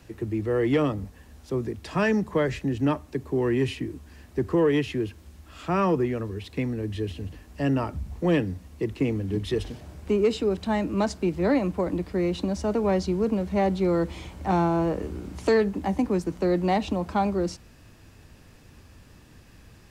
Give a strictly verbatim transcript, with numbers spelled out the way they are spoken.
It could be very young. So the time question is not the core issue. The core issue is how the universe came into existence and not when it came into existence. The issue of time must be very important to creationists, otherwise you wouldn't have had your uh, third, I think it was the third National Congress.